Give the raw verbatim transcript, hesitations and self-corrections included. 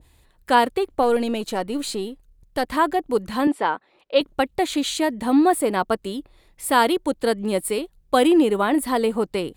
कार्तिक पौर्णिमेच्या दिवशी, तथागत बुद्धांचा एक पट्टशिष्य धम्म सेनापती सारिपुत्रज्ञचे परिनिर्वाण झाले होते.